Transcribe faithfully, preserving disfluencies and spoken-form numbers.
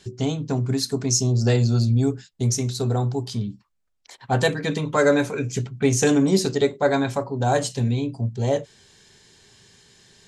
tem, então por isso que eu pensei nos dez, doze mil, tem que sempre sobrar um pouquinho. Até porque eu tenho que pagar minha, fa- tipo, pensando nisso, eu teria que pagar minha faculdade também, completa.